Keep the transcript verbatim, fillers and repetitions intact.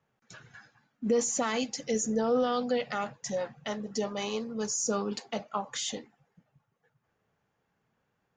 The site is no longer active and the domain was sold at auction.